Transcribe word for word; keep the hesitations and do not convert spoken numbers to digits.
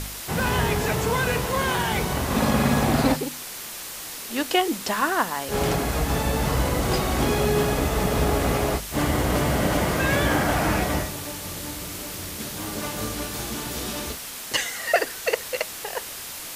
Thanks, it's running great! You can die.